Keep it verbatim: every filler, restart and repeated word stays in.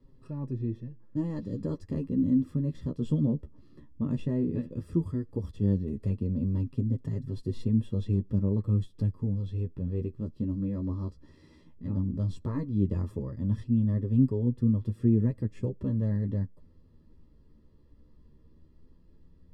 gratis is, hè? Nou ja, dat, kijk, en, en voor niks gaat de zon op. Maar als jij, nee. uh, vroeger kocht je, kijk, in, in mijn kindertijd was de Sims was hip en Rollercoaster Tycoon was hip en weet ik wat je nog meer allemaal had. En ja. dan, dan spaarde je daarvoor. En dan ging je naar de winkel, toen nog de Free Record Shop en daar, daar